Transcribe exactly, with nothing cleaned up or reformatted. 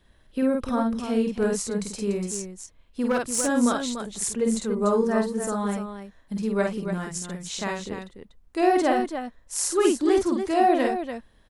Hereupon Kay burst into tears. He wept so much that the splinter rolled out of his eye, and he recognized her and shouted, "Gerda! Sweet little Gerda!